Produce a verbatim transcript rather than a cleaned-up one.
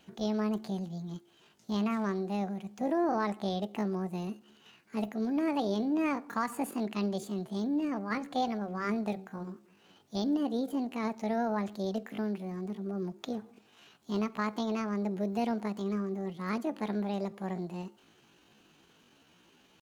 முக்கியமான கேள்விங்க. ஏன்னா வந்து ஒரு துருவ வாழ்க்கை எடுக்கும் போது அதுக்கு முன்னால் என்ன காசஸ் அண்ட் கண்டிஷன்ஸ், என்ன வாழ்க்கையை நம்ம வாழ்ந்திருக்கோம், என்ன ரீசனுக்காக துருவ வாழ்க்கை எடுக்கிறோன்றது வந்து ரொம்ப முக்கியம். ஏன்னா பார்த்தீங்கன்னா வந்து புத்தரும் பார்த்தீங்கன்னா வந்து ஒரு ராஜ பரம்பரையில் பிறந்து